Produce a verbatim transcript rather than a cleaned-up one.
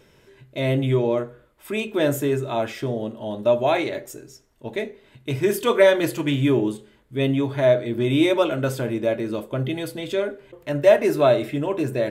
and your frequencies are shown on the y-axis. Okay, a histogram is to be used when you have a variable understudy that is of continuous nature, and that is why if you notice that